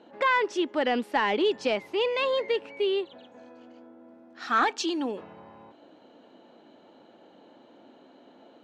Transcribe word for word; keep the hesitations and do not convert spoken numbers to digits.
कांचीपुरम साड़ी जैसे नहीं दिखती। हाँ चीनू,